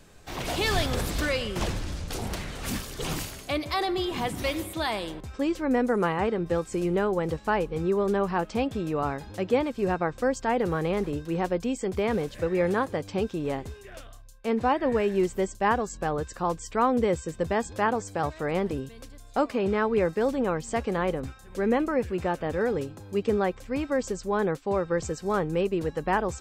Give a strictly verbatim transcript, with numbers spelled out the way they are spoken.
Killing spree. An enemy has been slain. Please remember my item build so you know when to fight and you will know how tanky you are. Again, if you have our first item on Andy, we have a decent damage, but we are not that tanky yet. And by the way, use this battle spell, it's called Strong. This is the best battle spell for Andy. Okay, now we are building our second item. Remember, if we got that early, we can like three versus one or four versus one maybe with the battle spell.